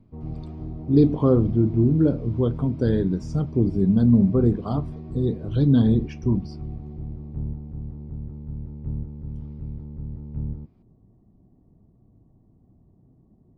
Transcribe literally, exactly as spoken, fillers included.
L'épreuve de double voit quant à elle s'imposer Manon Bollegraf et Rennae Stubbs.